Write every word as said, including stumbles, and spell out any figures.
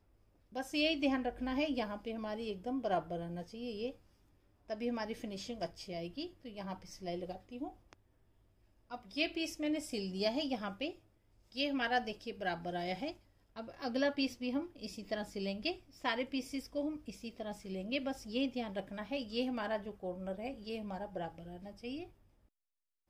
बस यही ध्यान रखना है, यहाँ पे हमारी एकदम बराबर रहना चाहिए ये, तभी हमारी फिनिशिंग अच्छी आएगी। तो यहाँ पे सिलाई लगाती हूँ। अब ये पीस मैंने सिल दिया है, यहाँ पे ये हमारा देखिए बराबर आया है। अब अगला पीस भी हम इसी तरह सिलेंगे, सारे पीसेस को हम इसी तरह सिलेंगे। बस ये ध्यान रखना है, ये हमारा जो कॉर्नर है ये हमारा बराबर आना चाहिए।